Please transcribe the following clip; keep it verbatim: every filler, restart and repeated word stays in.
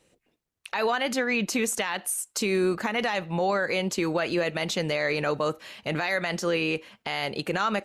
I wanted to read two stats to kind of dive more into what you had mentioned there, you know, both environmentally and economically.